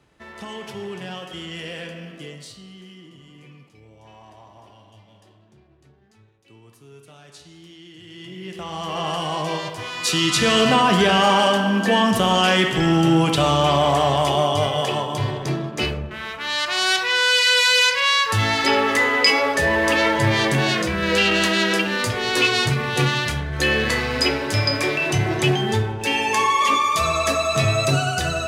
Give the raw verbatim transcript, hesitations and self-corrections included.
透出了点点星光，独自在祈祷，祈求那阳光再普照。